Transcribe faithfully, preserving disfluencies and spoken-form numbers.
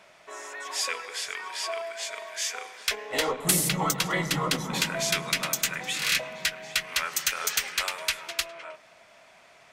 Silver, silver, silver, silver, silver. Hey, yo, Queen, you going crazy on this one. It's that silver love type shit.